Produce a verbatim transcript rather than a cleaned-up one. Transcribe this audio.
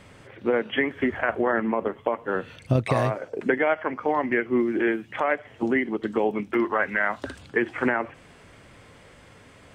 The jinxie hat-wearing motherfucker. Okay. Uh, the guy from Colombia who is tied for the lead with the Golden Boot right now is pronounced